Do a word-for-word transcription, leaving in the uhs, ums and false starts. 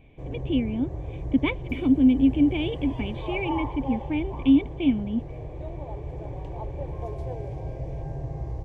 material, the best compliment you can pay is by sharing this with your friends and family.